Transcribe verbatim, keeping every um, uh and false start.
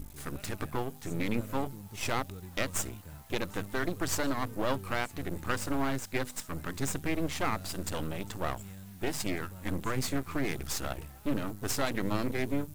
From typical to meaningful, shop Etsy. Get up to thirty percent off well-crafted and personalized gifts from participating shops until May twelfth. This year, embrace your creative side. You know, the side your mom gave you.